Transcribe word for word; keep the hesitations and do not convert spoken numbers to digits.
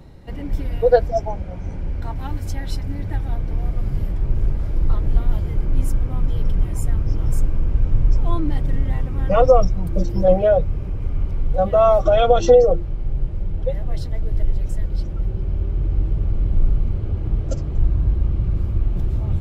Dedim ki bu da kapalı çarşı nerede kaldı oğlum dedim. Allah dedi biz bulamaya gider sen bulasın. on metreleri var. Nerede alsın peşinden ya? Sen daha kaya başına yok. Kaya başına götüreceksin şimdi.